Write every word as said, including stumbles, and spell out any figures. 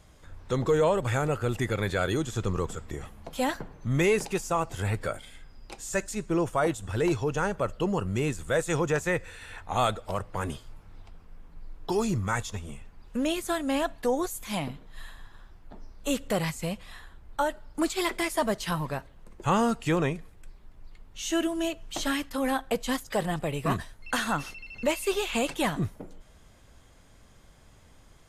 तुम कोई और भयानक गलती करने जा रही हो जिसे तुम रोक सकती हो। क्या? मेज के साथ रहकर सेक्सी पिलो फाइट्स भले ही हो जाएं, पर तुम और मेज वैसे हो जैसे आग और पानी, कोई मैच नहीं है। मेज और मैं अब दोस्त हैं एक तरह से, और मुझे लगता है सब अच्छा होगा। हाँ, क्यों नहीं। शुरू में शायद थोड़ा एडजस्ट करना पड़ेगा। हाँ, वैसे ये है क्या?